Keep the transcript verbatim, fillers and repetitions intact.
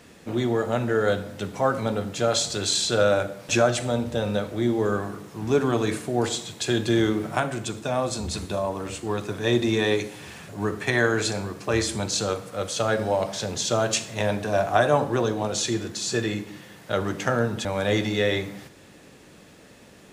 We were under a Department of Justice uh, judgment, and that we were literally forced to do hundreds of thousands of dollars worth of A D A repairs and replacements of, of sidewalks and such. And uh, I don't really want to see the city uh, return to an A D A